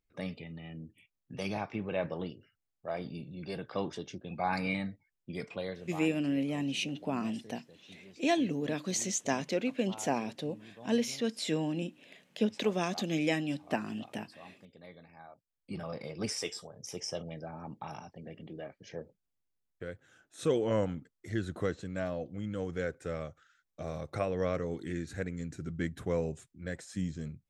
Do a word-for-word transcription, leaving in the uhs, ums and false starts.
thinking, and they got people that believe, right? You, you get a coach that you can buy in. Vivevano negli anni cinquanta e allora quest'estate ho ripensato alle situazioni che ho trovato negli anni ottanta. You know, at least six wins, six, seven wins. I, I think they can do that for sure. Okay. So um, here's a question. Now, we know that uh, uh, Colorado is heading into the Big twelve next season.